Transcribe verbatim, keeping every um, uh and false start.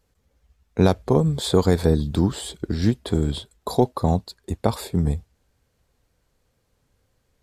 La pomme se révèle douce, juteuse, croquante et parfumée.